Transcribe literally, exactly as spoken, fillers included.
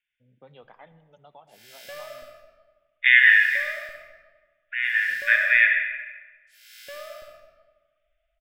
Có nhiều cái nó có thể như vậy đúng không?